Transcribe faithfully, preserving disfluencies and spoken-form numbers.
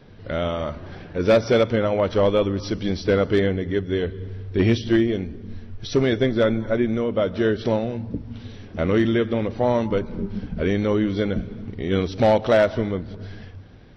Uh, as I stand up here and I watch all the other recipients stand up here and they give their, their history and so many things I, I didn't know about Jerry Sloan. I know he lived on a farm, but I didn't know he was in a, you know, small classroom of